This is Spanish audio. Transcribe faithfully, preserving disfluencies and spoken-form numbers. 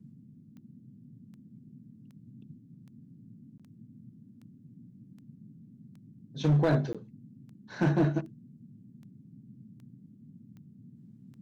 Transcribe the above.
Es un cuento.